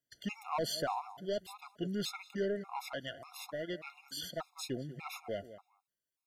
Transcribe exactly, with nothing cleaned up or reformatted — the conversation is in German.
ging aus der Antwort der Bundesregierung auf eine Anfrage der Linksfraktion hervor.